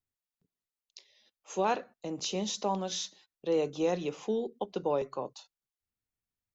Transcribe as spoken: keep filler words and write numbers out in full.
Foar- en tsjinstanners reagearje fûl op de boykot.